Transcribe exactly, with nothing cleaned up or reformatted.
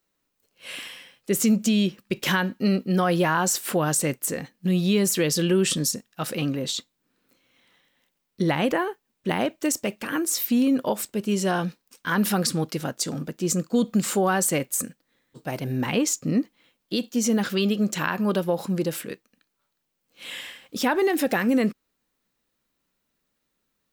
Das sind die bekannten Neujahrsvorsätze, New Year's Resolutions auf Englisch. Leider bleibt es bei ganz vielen oft bei dieser Anfangsmotivation, bei diesen guten Vorsätzen. Bei den meisten geht diese nach wenigen Tagen oder Wochen wieder flöten. Ich habe in den vergangenen